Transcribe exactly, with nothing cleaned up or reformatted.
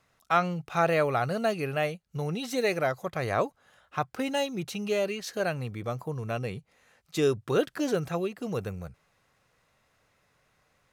आं भारायाव लानो नागिरनाय न'नि जिरायग्रा खथायाव हाबफैनाय मिथिंगायारि सोरांनि बिबांखौ नुनानै जोबोद गोजोनथावै गोमोदोंमोन।